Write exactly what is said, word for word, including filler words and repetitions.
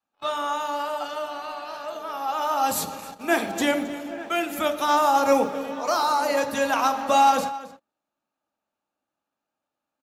نهجم بالفقار وراية العباس.